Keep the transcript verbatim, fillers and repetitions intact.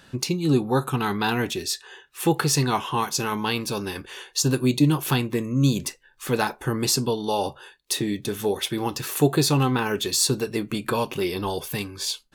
Continually work on our marriages, focusing our hearts and our minds on them so that we do not find the need for that permissible law to divorce. We want to focus on our marriages so that they be godly in all things.